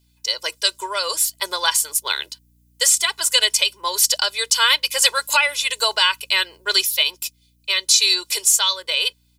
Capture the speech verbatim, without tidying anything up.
like the growth and the lessons learned. This step is going to take most of your time because it requires you to go back and really think and to consolidate